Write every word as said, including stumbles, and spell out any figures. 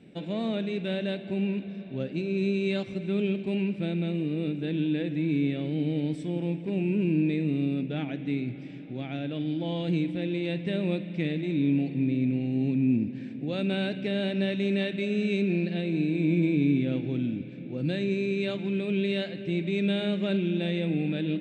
غالب لكم وإن يخذلكم فمن ذا الذي ينصركم من بعده وعلى الله فليتوكل المؤمنون وما كان لنبي أن يغل ومن يغل يأت بما غل يوم القيامة